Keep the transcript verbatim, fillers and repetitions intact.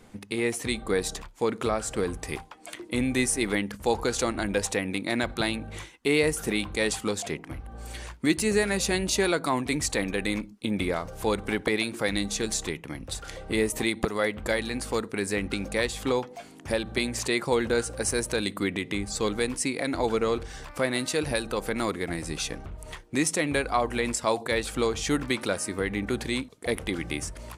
A S three Quest for class twelfth. In this event focused on understanding and applying A S three cash flow statement, which is an essential accounting standard in India for preparing financial statements. A S three provides guidelines for presenting cash flow, helping stakeholders assess the liquidity, solvency, and overall financial health of an organization. This standard outlines how cash flow should be classified into three activities: